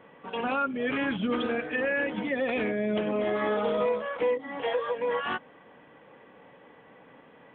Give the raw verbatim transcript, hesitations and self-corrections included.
Αμυρίζουνε Αιγαίο.